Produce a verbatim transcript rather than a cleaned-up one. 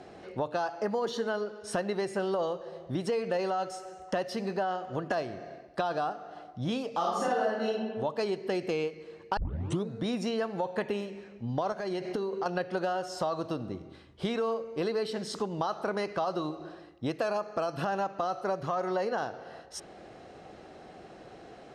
ఒక ఎమోషనల్ సన్నివేశంలో విజయ్ డైలాగ్స్ టచింగ్గా ఉంటాయి. కాగా ఈ అంశాలన్నీ ఒక ఎత్తు అయితే బీజిఎం ఒక్కటి మరొక ఎత్తు అన్నట్లుగా సాగుతుంది. హీరో ఎలివేషన్స్కు మాత్రమే కాదు, ఇతర ప్రధాన పాత్రధారులైన